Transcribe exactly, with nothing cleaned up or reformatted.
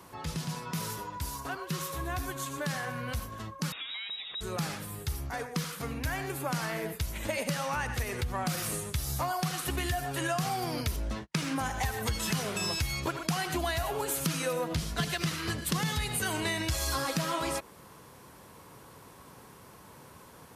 I'm just an average man with life. I work from nine to five. Hey, hell, I pay the price. All I want is to be left alone in my average home. But why do I always feel like I'm in the twilight zone? And I always